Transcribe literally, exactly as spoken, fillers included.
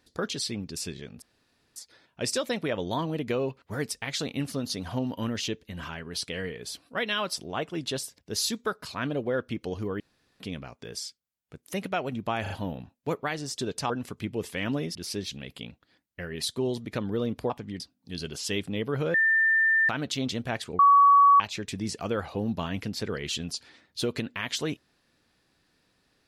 purchasing decisions. I still think we have a long way to go where it's actually influencing home ownership in high-risk areas. Right now, it's likely just the super climate-aware people who are thinking about this. But think about when you buy a home. What rises to the top for people with families? Decision-making. Area schools become really important. Is it a safe neighborhood? Climate change impacts will factor to these other home buying considerations, so it can actually